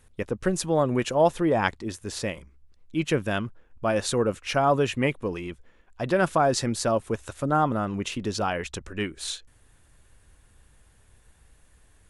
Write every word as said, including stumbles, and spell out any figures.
Yet the principle on which all three act is the same. Each of them, by a sort of childish make-believe, identifies himself with the phenomenon which he desires to produce.